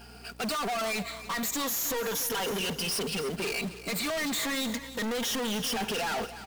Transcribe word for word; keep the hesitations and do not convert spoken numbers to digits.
But don't worry, I'm still sort of slightly a decent human being. If you're intrigued, then make sure you check it out.